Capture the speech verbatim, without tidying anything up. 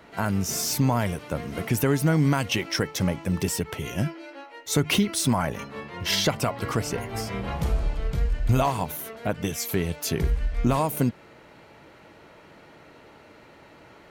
and smile at them, because there is no magic trick to make them disappear. So keep smiling and shut up the critics. Laugh at this fear too. Laugh and